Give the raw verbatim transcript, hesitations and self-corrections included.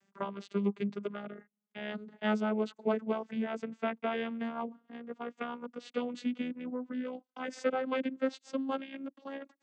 promised to look into the matter, and as I was quite wealthy, as in fact I am now, and if I found that the stones he gave me were real, I said I might invest some money in the plant,